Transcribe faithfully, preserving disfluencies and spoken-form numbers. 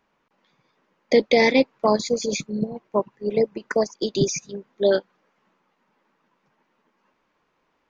The direct process is more popular because it is simpler.